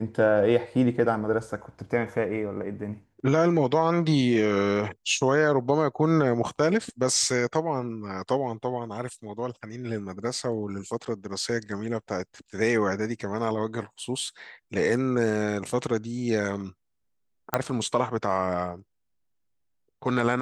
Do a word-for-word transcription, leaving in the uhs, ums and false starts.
انت ايه؟ احكي لي كده عن مدرستك، كنت بتعمل فيها ايه ولا ايه الدنيا؟ لا، الموضوع عندي آه، شوية ربما يكون مختلف، بس آه، طبعا آه، طبعا طبعا عارف موضوع الحنين للمدرسة وللفترة الدراسية الجميلة بتاعت ابتدائي وإعدادي كمان على وجه الخصوص. لأن آه، الفترة دي آه، عارف المصطلح بتاع كنا لا